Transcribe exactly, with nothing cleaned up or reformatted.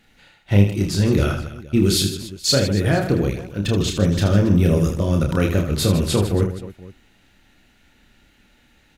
Hank Idzinga, he was saying they'd have to wait until the springtime and, you know, the thaw and the breakup and so on and so forth.